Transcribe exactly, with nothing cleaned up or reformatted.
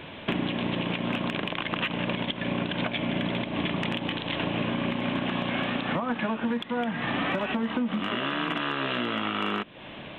Right, can I come with, uh, can I come with some?